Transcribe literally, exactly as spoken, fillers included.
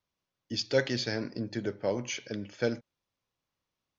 He stuck his hand into the pouch and felt